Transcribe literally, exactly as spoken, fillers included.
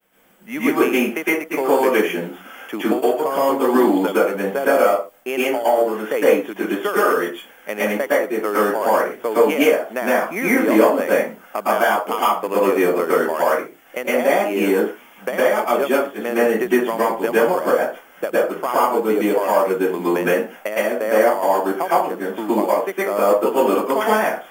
You would need fifty coalitions to overcome the rules that have been set up in all of the states to discourage an effective third party. So yes, now here's the other thing about the possibility of a third party, and that is there are just as many disgruntled Democrats that would probably be a part of this movement as there are Republicans who are sick of the political class.